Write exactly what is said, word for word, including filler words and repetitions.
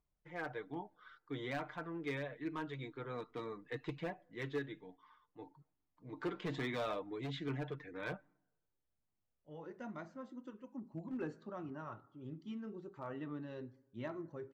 해야 되고, 그 예약하는 게 일반적인 그런 어떤 에티켓, 예절이고, 뭐, 뭐 그렇게 저희가 뭐 인식을 해도 되나요? 어, 일단 말씀하신 것처럼 조금 고급 레스토랑이나 좀 인기 있는 곳을 가려면은 예약은 거의